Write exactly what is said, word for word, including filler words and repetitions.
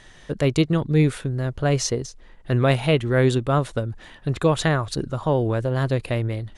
but they did not move from their places, and my head rose above them and got out at the hole where the ladder came in.